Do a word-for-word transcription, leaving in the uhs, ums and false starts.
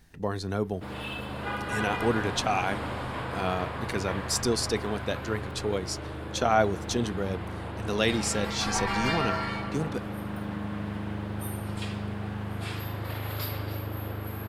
to Barnes and Noble, and I ordered a chai uh, because I'm still sticking with that drink of choice, chai with gingerbread. And the lady said, she said, "Do you want to? Do you want to put?"